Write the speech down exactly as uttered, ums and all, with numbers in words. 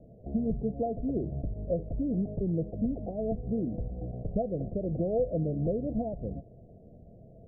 He was just like you, a student in Mesquite I S D. Kevin set a goal and then made it happen.